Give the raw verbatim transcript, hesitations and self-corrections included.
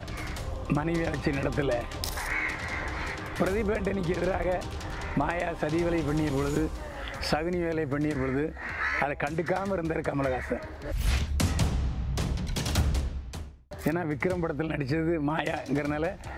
மனைவியாட்சி நடத்தல. பிரதீப் ஆண்டனிக்கு எதிராக மாயா சதி வேலை பண்ணிய பொழுது, சகுனி வேலை பண்ணிய பொழுது அதை கண்டுக்காமல் இருந்தார் கமலஹாசன். ஏன்னா விக்ரம் படத்தில் நடித்தது மாயாங்கிறனால